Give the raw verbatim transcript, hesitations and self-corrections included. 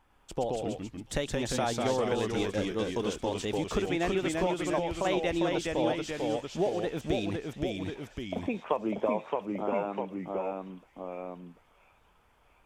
sportsman, taking aside your ability at the other sports, if you could have been any other sportsman or played any other sport, what would it have been? I think probably golf. Probably golf. Probably golf.